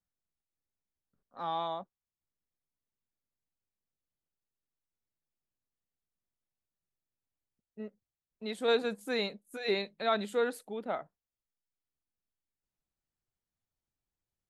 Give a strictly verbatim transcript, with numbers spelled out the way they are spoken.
啊，你你说的是自营自营，啊，你说的是 scooter。